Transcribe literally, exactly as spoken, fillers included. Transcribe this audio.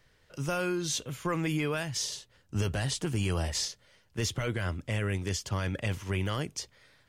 Those from the U S, the best of the U S. This programme airing this time every night.